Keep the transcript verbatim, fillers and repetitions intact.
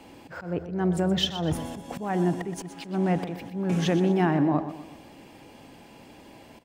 І нам залишалось буквально тридцять кілометрів, і ми вже міняємо